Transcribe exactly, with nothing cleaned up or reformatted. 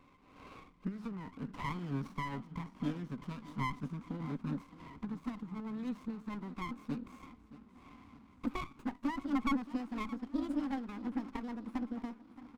Using Italian style Tastiese Klatschdance as a four movements and a set of more loosely assembled dance suits. The fact that thirty and hundred tier sonatas were easily available in print by the end of the seventeenth